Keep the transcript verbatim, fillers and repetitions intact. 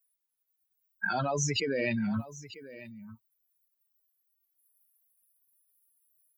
انا قصدي كده يعني انا قصدي كده يعني